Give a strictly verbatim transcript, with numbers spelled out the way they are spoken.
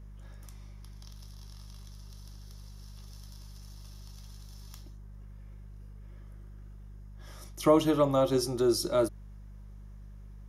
Throat hit on that isn't as, as